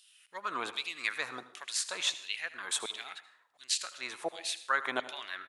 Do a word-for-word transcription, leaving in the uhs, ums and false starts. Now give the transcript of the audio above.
Robin was beginning a vehement protestation that he had no sweetheart, when Stuteley's voice broke in upon him.